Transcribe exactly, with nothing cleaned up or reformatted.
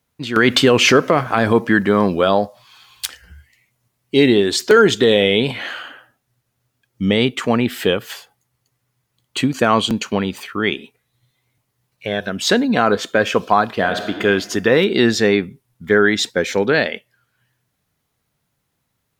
Your A T L Sherpa. I hope you're doing well. It is Thursday, May twenty-fifth, two thousand twenty-three. And I'm sending out a special podcast because today is a very special day.